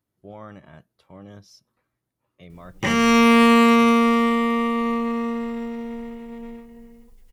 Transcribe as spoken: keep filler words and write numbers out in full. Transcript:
Born at Tournus, a market.